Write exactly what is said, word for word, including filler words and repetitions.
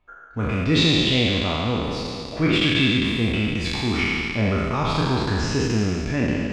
When conditions change without notice, quick strategic thinking is crucial, and with obstacles consistently impending,